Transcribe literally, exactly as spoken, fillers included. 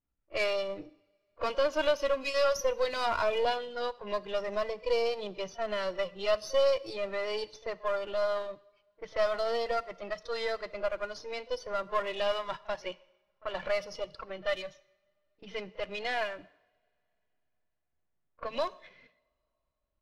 Eh, con tan solo hacer un video, ser bueno hablando, como que los demás le creen y empiezan a desviarse, y en vez de irse por el lado que sea verdadero, que tenga estudio, que tenga reconocimiento, se van por el lado más fácil, con las redes sociales, comentarios. Y se termina... ¿Cómo?